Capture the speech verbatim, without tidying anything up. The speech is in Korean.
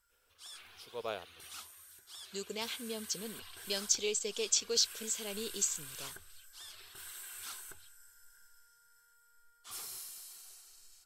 죽어봐야 합니다. 누구나 한 명쯤은 명치를 세게 쥐고 싶은 사람이 있습니다.